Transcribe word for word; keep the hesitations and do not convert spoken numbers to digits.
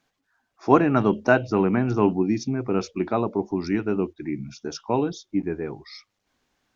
Foren adoptats elements del budisme per explicar la profusió de doctrines, d'escoles i de déus.